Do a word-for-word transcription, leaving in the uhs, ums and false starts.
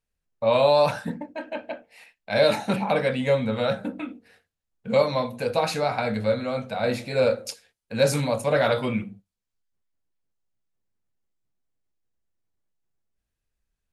اه. ايوه الحركه دي جامده فاهم. اللي هو ما بتقطعش بقى حاجه فاهم، اللي هو انت عايش كده لازم اتفرج على كله.